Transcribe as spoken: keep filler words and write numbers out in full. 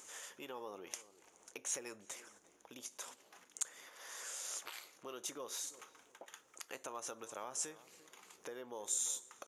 Y nos vamos a dormir. Excelente. Listo. Bueno, chicos, esta va a ser nuestra base. Tenemos